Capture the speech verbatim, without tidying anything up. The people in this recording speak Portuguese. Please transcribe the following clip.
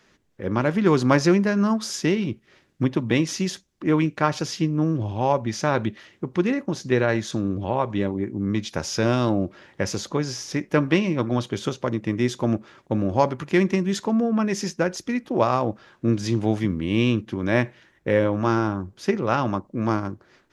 É maravilhoso, mas eu ainda não sei muito bem se isso eu encaixo assim num hobby, sabe? Eu poderia considerar isso um hobby, a a meditação, essas coisas. Se- também algumas pessoas podem entender isso como, como um hobby, porque eu entendo isso como uma necessidade espiritual, um desenvolvimento, né? É uma, sei lá, uma, uma